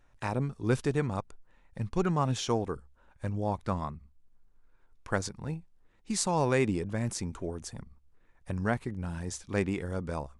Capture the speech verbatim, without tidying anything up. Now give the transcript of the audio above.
Adam lifted him up and put him on his shoulder and walked on. Presently he saw a lady advancing towards him, and recognized Lady Arabella.